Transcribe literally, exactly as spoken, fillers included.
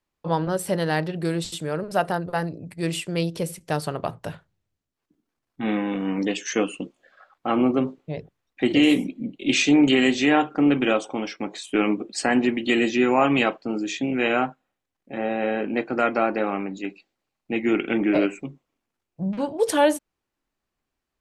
Babamla senelerdir görüşmüyorum. Zaten ben görüşmeyi kestikten sonra battı. Hmm, geçmiş olsun. Anladım. Evet. Peki Yes. işin geleceği hakkında biraz konuşmak istiyorum. Sence bir geleceği var mı yaptığınız işin veya e, ne kadar daha devam edecek? Ne gör, E, öngörüyorsun? bu, bu tarz